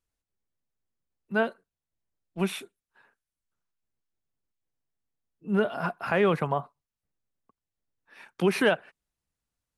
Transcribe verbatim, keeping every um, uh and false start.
那不是，那还还有什么？不是，